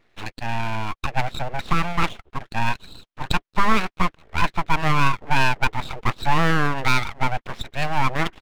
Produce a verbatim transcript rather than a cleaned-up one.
porque ha de ser dos años, porque, porque toda esta, esta tema de, de, de presentación, de, de dispositivo, ¿no?